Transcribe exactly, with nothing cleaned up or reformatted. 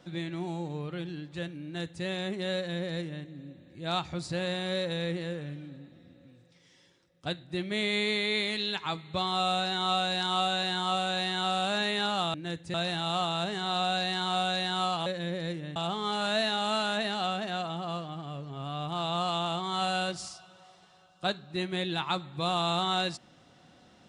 بنور الجنتين يا حسين قدمي العباس قدم العباس